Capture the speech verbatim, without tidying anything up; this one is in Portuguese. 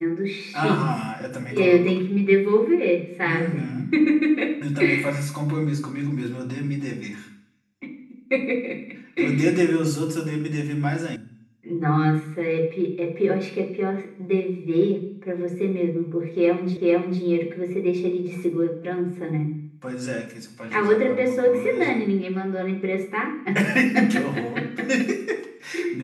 do X. Aham, eu também E aí eu tenho coloco. que me devolver, sabe? Uhum. Eu também faço esse compromisso comigo mesmo. Eu odeio me dever. Eu odeio dever os outros, eu odeio me dever mais ainda. Nossa, é, pi- é pior, acho que é pior dever para você mesmo, porque é um, di- é um dinheiro que você deixa ali de segurança, né? Pois é, que você pode A usar outra para alguma pessoa que se coisa. dane, ninguém mandou ela emprestar. Que horror.